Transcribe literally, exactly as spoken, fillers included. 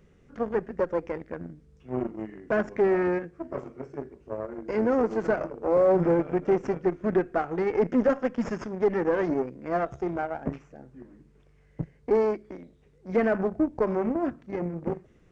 trouverai peut-être quelqu'un. Oui, oui. Parce que... Faut pas se dresser pour ça. Et non, c'est ça. Oh, ben écoutez, c'est le coup de parler. Et puis d'autres qui se souviennent de rien. Et alors c'est marrant, ça. Et il y en a beaucoup comme moi qui aiment beaucoup